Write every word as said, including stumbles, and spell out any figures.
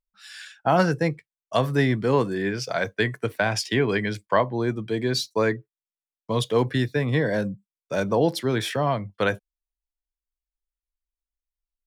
I honestly think of the abilities, I think the fast healing is probably the biggest, like, most O P thing here, and, uh, the ult's really strong, but I